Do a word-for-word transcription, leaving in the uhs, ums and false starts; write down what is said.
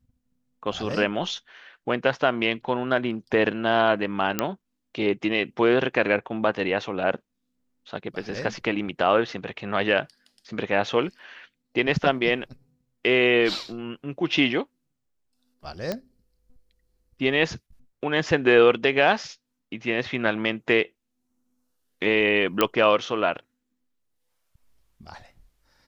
con sus Vale. remos. Cuentas también con una linterna de mano que tiene, puedes recargar con batería solar. O sea que pues es Vale. casi que limitado siempre que no haya, siempre que haya sol. Tienes también eh, un, un cuchillo. Vale. Tienes un encendedor de gas y tienes finalmente eh, bloqueador solar. Vale.